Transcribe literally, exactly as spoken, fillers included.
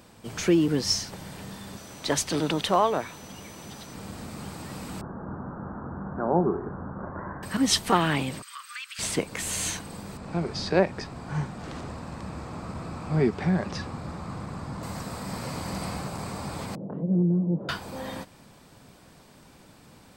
The tree was just a little taller. How old were you? I was five, maybe six. I was six? Who are your parents? I don't know.